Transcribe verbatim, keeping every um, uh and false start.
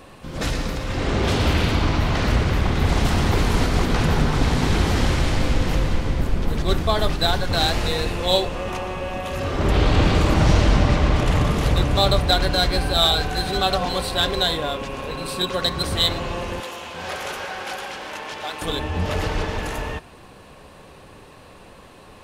The good part of that attack is oh. The good part of that attack is uh, it doesn't matter how much stamina you have, it will still protect the same. Thankfully.